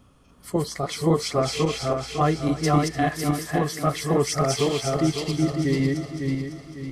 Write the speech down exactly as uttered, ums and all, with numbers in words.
forward slash forward slash I E T F forward slash forward slash D T V